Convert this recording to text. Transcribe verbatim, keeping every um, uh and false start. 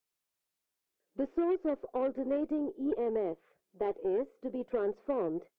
The source of alternating E M F, that is, to be transformed,